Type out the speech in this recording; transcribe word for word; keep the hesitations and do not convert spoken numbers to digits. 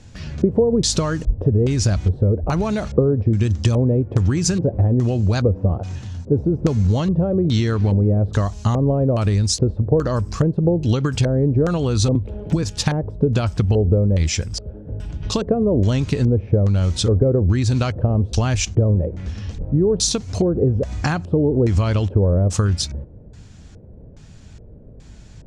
Before we start today's episode, I want to urge you to donate to Reason's annual Webathon. This is the one time a year when we ask our online audience to support our principled libertarian journalism with tax-deductible donations. Click on the link in the show notes or go to reason.com slash donate. Your support is absolutely vital to our efforts.